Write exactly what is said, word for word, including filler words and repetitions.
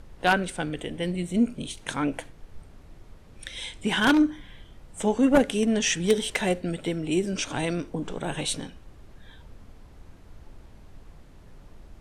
gar nicht vermitteln, denn sie sind nicht krank. Sie haben vorübergehende Schwierigkeiten mit dem Lesen, Schreiben und oder Rechnen.